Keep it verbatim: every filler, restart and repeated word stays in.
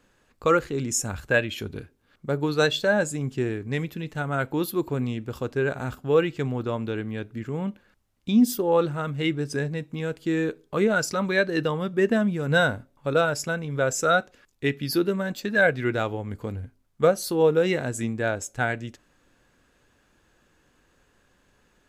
کار خیلی سختری شده و گذشته از این که نمیتونی تمرکز بکنی به خاطر اخباری که مدام داره میاد بیرون، این سوال هم هی به ذهنت میاد که آیا اصلا باید ادامه بدم یا نه؟ حالا اصلا این وسط اپیزود من چه دردی رو دوام میکنه؟ و سوالای از این دست، تردید.